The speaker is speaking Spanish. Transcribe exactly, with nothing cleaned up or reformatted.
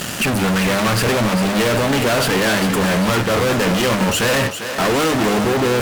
Chufla, me queda más cerca, más bien llega a mi casa ya y cogemos el carro desde aquí, o no sé. Ah, bueno, yo puedo